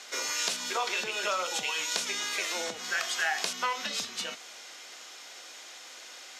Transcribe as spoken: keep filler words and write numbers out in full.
You're not going to be dirty. Tickle, tickle, snap, snap. Mum, listen to